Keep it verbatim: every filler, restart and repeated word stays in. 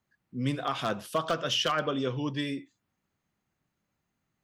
من أحد، فقط الشعب اليهودي